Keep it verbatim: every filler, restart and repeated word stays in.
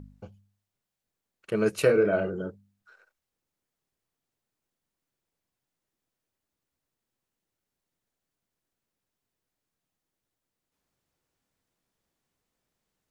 Que no es chévere, la verdad.